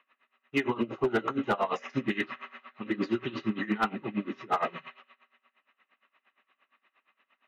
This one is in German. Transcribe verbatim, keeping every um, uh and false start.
Hier wurden früher Güter aus Tibet und dem südlichen Yunnan umgeschlagen.